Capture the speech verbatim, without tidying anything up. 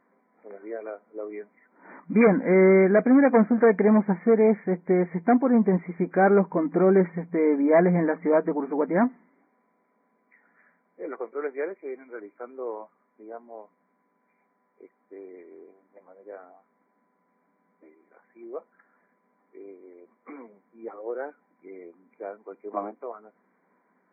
Buenos días a la, la audiencia. Bien, eh, la primera consulta que queremos hacer es, este, ¿se están por intensificar los controles este, viales en la ciudad de Cursuguatía? Eh, los controles viales se vienen realizando, digamos, este, de manera eh, asidua, eh, y ahora, eh, ya en cualquier momento van a